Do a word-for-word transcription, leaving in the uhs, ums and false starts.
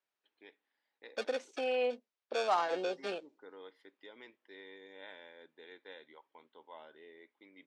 Perché eh, Potresti provarlo, l'eccesso di sì. zucchero effettivamente è deleterio a quanto pare, quindi